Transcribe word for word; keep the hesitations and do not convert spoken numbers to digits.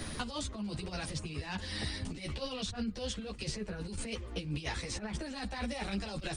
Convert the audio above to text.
con motivo de la festividad de Todos los Santos, lo que se traduce en viajes. A las tres de la tarde arranca la operación